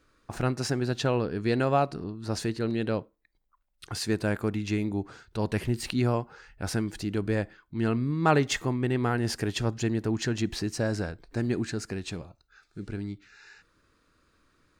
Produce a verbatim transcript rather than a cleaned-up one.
A Franta se mi začal věnovat, zasvětil mě do světa jako DJingu toho technického. Já jsem v té době uměl maličko minimálně skrečovat, protože mě to učil Gypsy tečka cé zet. Ten mě učil skrečovat. Můj první